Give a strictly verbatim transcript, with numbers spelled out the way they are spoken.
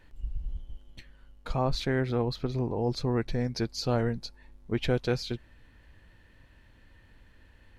Carstairs Hospital also retains its sirens, which are tested.